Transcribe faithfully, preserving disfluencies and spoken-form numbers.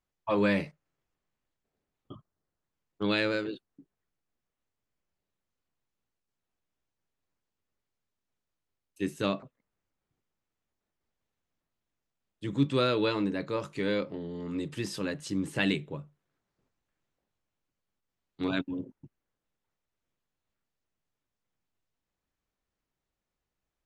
Ah ouais. Ouais, ouais, ouais. C'est ça. Du coup, toi, ouais, on est d'accord que on est plus sur la team salée, quoi. Ouais, bon.